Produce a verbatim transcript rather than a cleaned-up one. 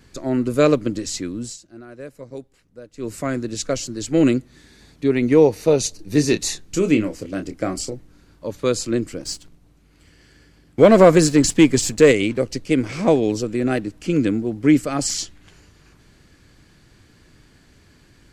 on development issues, and I therefore hope that you'll find the discussion this morning during your first visit to the North Atlantic Council of personal interest. One of our visiting speakers today, Doctor Kim Howells of the United Kingdom, will brief us